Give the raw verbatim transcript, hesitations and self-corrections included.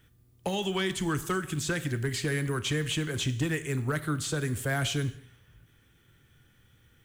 all the way to her third consecutive Big Sky Indoor Championship, and she did it in record-setting fashion.